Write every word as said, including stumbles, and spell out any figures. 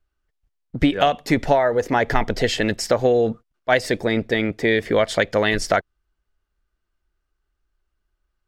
be yeah. up to par with my competition. It's the whole bicycling thing too. If you watch like the Landstock